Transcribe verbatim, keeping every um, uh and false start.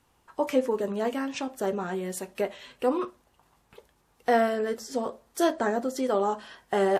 屋企附近嘅一間 shop 仔買嘢食嘅。咁誒、呃，你所即係大家都知道啦。誒、呃，